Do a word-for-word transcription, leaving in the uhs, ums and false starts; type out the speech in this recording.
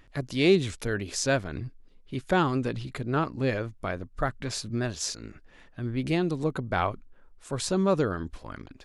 At the age of thirty-seven, he found that he could not live by the practice of medicine, and began to look about for some other employment.